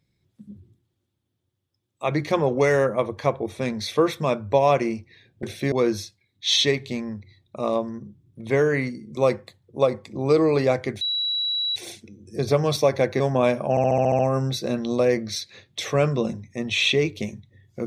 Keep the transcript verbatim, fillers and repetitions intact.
I become aware of a couple things. First, my body would feel was shaking, um, very like like literally I could. It's almost like I could feel my arms and legs trembling and shaking.